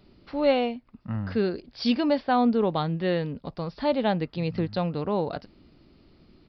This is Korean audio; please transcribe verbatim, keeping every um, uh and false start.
푸의 음. 그 지금의 사운드로 만든 어떤 스타일이라는 느낌이 들 정도로 아주